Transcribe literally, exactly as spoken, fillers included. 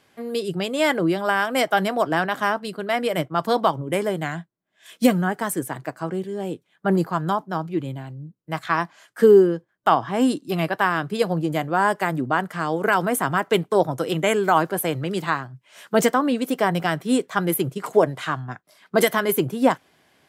มีอีกไหมเนี่ยหนูยังล้างเนี่ยตอนนี้หมดแล้วนะคะมีคุณแม่มีอะไรมาเพิ่มบอกหนูได้เลยนะอย่างน้อยการสื่อสารกับเขาเรื่อยๆมันมีความนอบน้อมอยู่ในนั้นนะคะคือต่อให้ยังไงก็ตามพี่ยังคงยืนยันว่าการอยู่บ้านเขาเราไม่สามารถเป็นตัวของตัวเองได้ร้อยเปอร์เซ็นต์ไม่มีทางมันจะต้องมีวิธีการในการที่ทำในสิ่งที่ควรทำอ่ะมันจะทำในสิ่งที่อยาก